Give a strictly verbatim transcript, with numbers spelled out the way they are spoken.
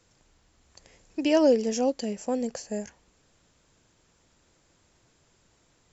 белый или желтый айфон икс эр